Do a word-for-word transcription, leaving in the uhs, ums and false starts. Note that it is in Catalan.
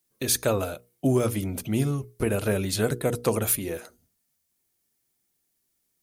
Escala u a vint mil per a realitzar cartografia.